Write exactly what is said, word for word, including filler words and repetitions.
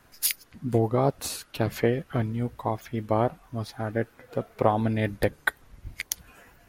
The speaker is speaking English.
Bogart's Cafe, a new coffee bar, was added to the promenade deck.